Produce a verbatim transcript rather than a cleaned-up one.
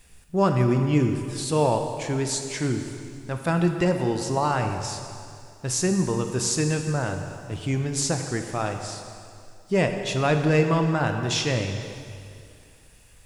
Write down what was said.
One who in youth sought truest truth, and found a devil's lies, a symbol of the sin of man, a human sacrifice. Yet shall I blame on man the shame